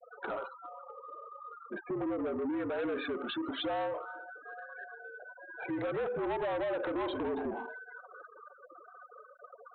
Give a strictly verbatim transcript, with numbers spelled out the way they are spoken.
ושימו לב למילים האלה שפשוט אפשר להיכנס מרוב אהבה לקדוש ברוך הוא.